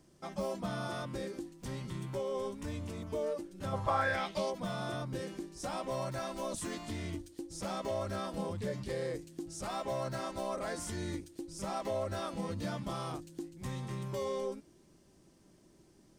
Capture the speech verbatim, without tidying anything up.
Oh mami, ringi bo, ringi bo, na fire. Oh mami, sabona mo sweetie, sabona mo keke, sabona mo rice, sabona mo nyama, ringi bo.